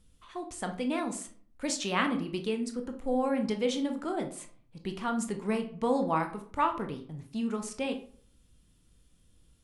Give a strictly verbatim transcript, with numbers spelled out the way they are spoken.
Help something else. Christianity begins with the poor and division of goods. It becomes the great bulwark of property and the feudal state.